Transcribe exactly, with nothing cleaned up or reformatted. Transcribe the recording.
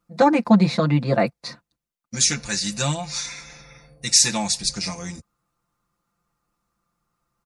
dans les conditions du direct. Monsieur le Président, Excellence, puisque j'envoie une